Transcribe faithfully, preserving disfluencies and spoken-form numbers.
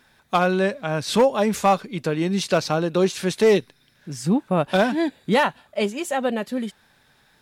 alle äh, so einfach Italienisch, dass alle Deutsch versteht. Super. Äh? Ja, es ist aber natürlich